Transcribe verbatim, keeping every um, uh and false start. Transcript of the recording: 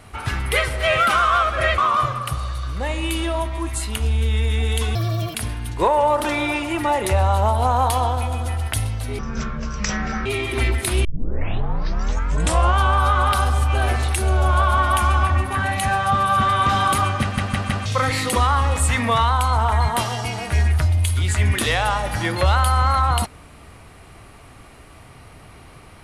На ее пути горы и моря. Ласточка моя, прошла зима, и земля пила.